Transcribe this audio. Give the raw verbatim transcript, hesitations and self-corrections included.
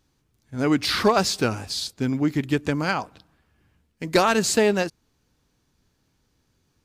and they would trust us, then we could get them out. And God is saying that